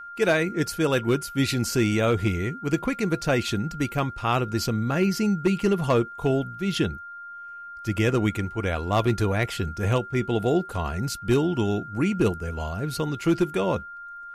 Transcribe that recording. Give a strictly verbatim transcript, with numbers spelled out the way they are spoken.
G'day, it's Phil Edwards, Vision C E O here, with a quick invitation to become part of this amazing beacon of hope called Vision. Together we can put our love into action to help people of all kinds build or rebuild their lives on the truth of God.